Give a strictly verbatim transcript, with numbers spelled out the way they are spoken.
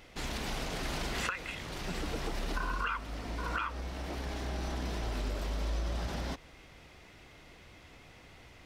Thank you. Row, row.